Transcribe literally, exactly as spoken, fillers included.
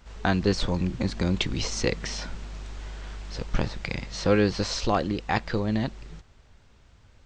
and this one is going to be six. So press OK. So there's a slightly echo in it.